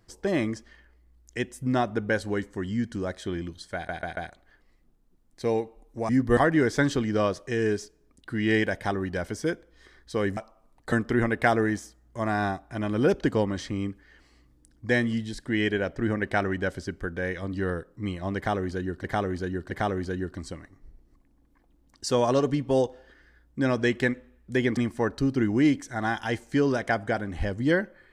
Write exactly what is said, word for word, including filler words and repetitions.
things, it's not the best way for you to actually lose fat. fat, fat. So what you burn, cardio essentially does is create a calorie deficit. So if you burn three hundred calories on a on an elliptical machine, then you just created a three hundred calorie deficit per day on your me on the calories that you're the calories that you're the calories that you're consuming. So a lot of people, you know, they can they can train for two three weeks, and I, I feel like I've gotten heavier